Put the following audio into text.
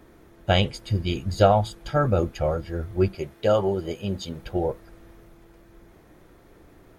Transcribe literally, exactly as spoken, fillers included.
Thanks to the exhaust turbocharger we could double the engine torque.